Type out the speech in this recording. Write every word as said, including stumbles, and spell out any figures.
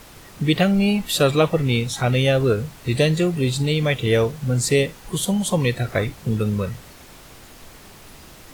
बिथांनि फिसाज्लाफोरनि सानैयाबो जिदाइनजौ ब्रैजिनै मायथाइयाव मोनसे गुसुं समनि थाखाय खुंदोंमोन।